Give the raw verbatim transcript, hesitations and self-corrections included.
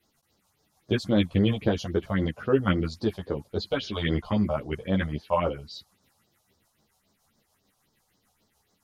This made communication between the crew members difficult, especially in combat with enemy fighters.